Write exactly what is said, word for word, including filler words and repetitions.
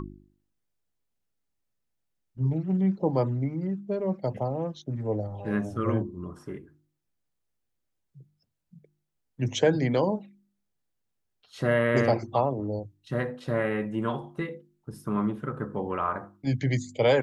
L'unico mammifero capace di Ce n'è solo volare. uno, sì. Gli uccelli no? Le C'è farfalle. c'è- c'è di notte questo mammifero che può volare. Il pipistrello.